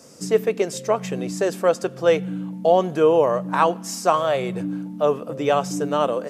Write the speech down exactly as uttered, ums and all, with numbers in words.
Specific instruction. He says for us to play on dehors, outside of, of the ostinato.